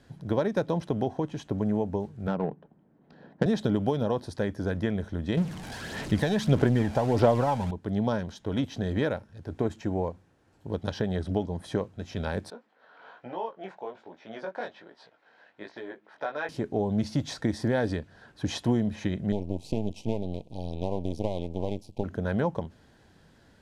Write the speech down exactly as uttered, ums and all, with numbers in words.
говорит о том, что Бог хочет, чтобы у него был народ. Конечно, любой народ состоит из отдельных людей. И, конечно, на примере того же Авраама мы понимаем, что личная вера — это то, с чего в отношениях с Богом все начинается, но ни в коем случае не заканчивается. Если в Танахе о мистической связи, существующей между всеми членами народа Израиля, говорится только намеком,